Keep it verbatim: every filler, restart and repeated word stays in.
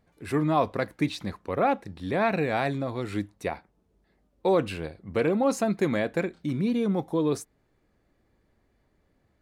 Журнал практичних порад для реального життя. Отже, беремо сантиметр і міряємо коло